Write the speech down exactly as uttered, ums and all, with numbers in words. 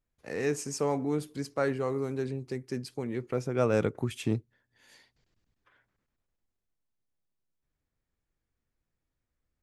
Esses são alguns principais jogos onde a gente tem que ter disponível pra essa galera curtir.